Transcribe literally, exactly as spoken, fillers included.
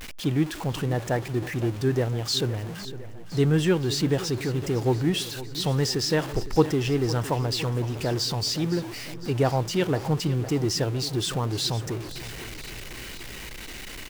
qui lutte contre une attaque depuis les deux dernières semaines. Des mesures de cybersécurité robustes sont nécessaires pour protéger les informations médicales sensibles et garantir la continuité des services de soins de santé.